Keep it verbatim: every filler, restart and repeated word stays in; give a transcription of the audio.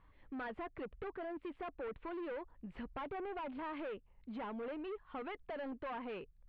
माझा क्रिप्टोकरन्सीचा पोर्टफोलिओ झपाट्याने वाढला आहे, ज्यामुळे मी हवेत तरंगतो आहे.